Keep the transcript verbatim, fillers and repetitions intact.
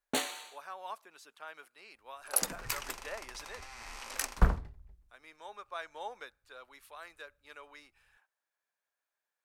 Well, how often is a time of need? Well, kind of every day, isn't it? I mean, moment by moment, uh, we find that, you know, we